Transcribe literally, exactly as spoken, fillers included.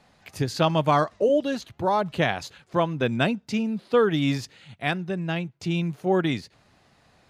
to some of our oldest broadcasts from the nineteen thirties and the nineteen forties.